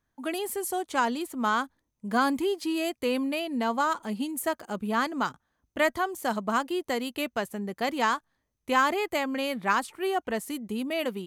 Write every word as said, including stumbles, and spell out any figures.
ઓગણીસસો ચાલીસમાં ગાંધીજીએ તેમને નવા અહિંસક અભિયાનમાં પ્રથમ સહભાગી તરીકે પસંદ કર્યા ત્યારે તેમણે રાષ્ટ્રીય પ્રસિદ્ધિ મેળવી.